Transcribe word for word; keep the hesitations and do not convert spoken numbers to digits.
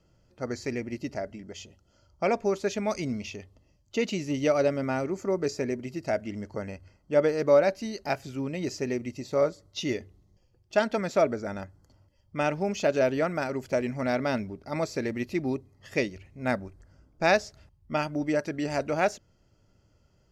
تا به سلبریتی تبدیل بشه. حالا پرسش ما این میشه: چه چیزی یه آدم معروف رو به سلبریتی تبدیل میکنه؟ یا به عبارتی افزونه سلبریتی ساز چیه؟ چند تا مثال بزنم. مرحوم شجریان معروف ترین هنرمند بود، اما سلبریتی بود؟ خیر، نبود. پس محبوبیت بی حد و حصر